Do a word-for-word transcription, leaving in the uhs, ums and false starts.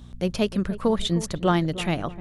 They've taken precautions to blind the trail.